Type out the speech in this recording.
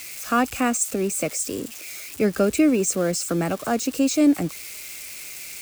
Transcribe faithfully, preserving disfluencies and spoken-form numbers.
Podcast three sixty, your go-to resource for medical education and